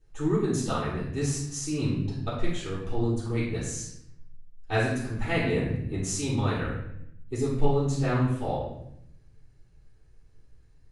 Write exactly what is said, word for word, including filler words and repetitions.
To Rubinstein, this seemed a picture of Poland's greatness, as its companion, in C minor, is of Poland's downfall.